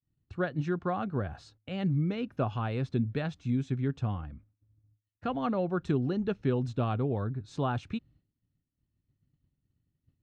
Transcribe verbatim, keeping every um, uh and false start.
threatens your progress, and make the highest and best use of your time. Come on over to linda fields dot org slash P